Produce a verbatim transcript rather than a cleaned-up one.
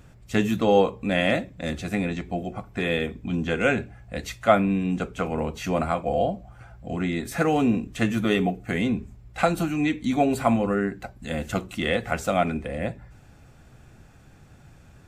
제주도 내 재생에너지 보급 확대 문제를 직간접적으로 지원하고 우리 새로운 제주도의 목표인 탄소중립 이공삼오를 적기에 달성하는데